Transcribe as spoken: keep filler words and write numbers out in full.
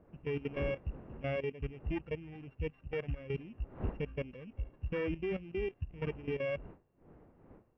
So இதில் நான் எனக்கு சீட் வந்து நூறு ஸ்டெப்ஸ் போகிற மாதிரி செட் பண்ணுறேன். ஸோ இது வந்து உங்களுக்கு